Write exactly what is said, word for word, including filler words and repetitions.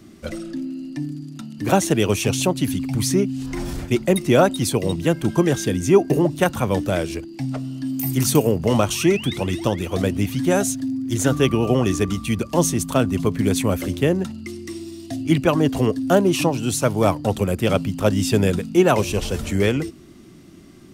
Grâce à des recherches scientifiques poussées, les M T A qui seront bientôt commercialisés auront quatre avantages. Ils seront bon marché tout en étant des remèdes efficaces, ils intégreront les habitudes ancestrales des populations africaines, ils permettront un échange de savoir entre la thérapie traditionnelle et la recherche actuelle,